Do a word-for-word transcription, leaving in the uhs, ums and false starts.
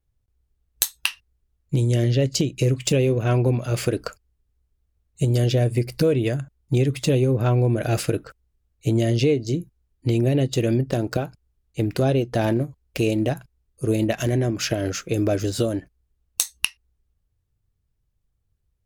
Ninyanja ki erikukirayo obuhango omu Africa? Enyanja ya Victoria niyo erikukirayo obuhango omuri Africa. Enyanja egi neingana kilomita nka emitwaro etaano kenda rwenda ana na mushanju embaju zoona.